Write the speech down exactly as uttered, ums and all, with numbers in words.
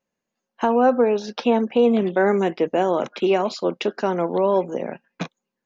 However, as the campaign in Burma developed, he also took on a role there.